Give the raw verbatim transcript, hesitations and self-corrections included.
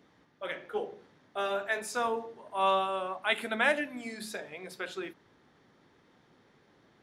Okay, cool. Uh, and so uh, I can imagine you saying, especially